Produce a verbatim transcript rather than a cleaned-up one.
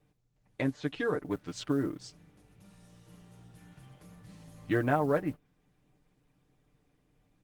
and secure it with the screws. You're now ready